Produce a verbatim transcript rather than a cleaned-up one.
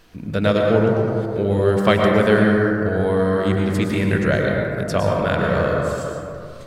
the Nether Portal, or fight the Wither, or even defeat the Ender Dragon. It's all a matter of